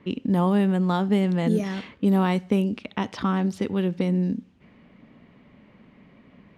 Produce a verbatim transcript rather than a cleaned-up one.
know him and love him. And, yeah. you know, I think at times it would have been